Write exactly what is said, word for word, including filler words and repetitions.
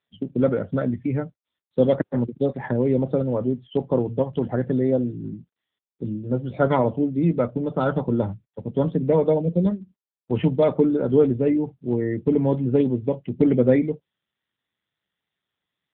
السوق كلها بالاسماء اللي فيها، سواء كانت المضادات الحيويه مثلا وادويه السكر والضغط والحاجات اللي هي ال- الناس بتحتاجها على طول دي، بكون مثلا عارفها كلها. فكنت بمسك دواء دواء مثلا واشوف بقى كل الادويه اللي زيه وكل المواد اللي زيه بالظبط وكل بدايله.